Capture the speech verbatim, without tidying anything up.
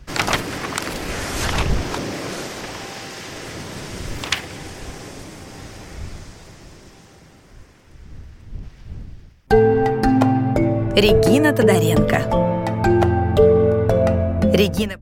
Регина Тодоренко. Регина